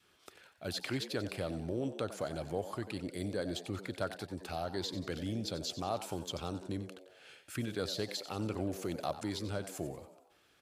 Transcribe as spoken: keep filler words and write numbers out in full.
Als Christian Kern Montag vor einer Woche gegen Ende eines durchgetakteten Tages in Berlin sein Smartphone zur Hand nimmt, findet er sechs Anrufe in Abwesenheit vor.